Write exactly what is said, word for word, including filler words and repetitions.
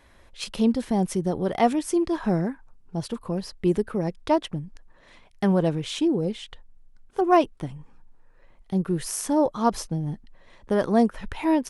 She came to fancy that whatever seemed to her must, of course, be the correct judgment, and whatever she wished, the right thing, and grew so obstinate that at length her parents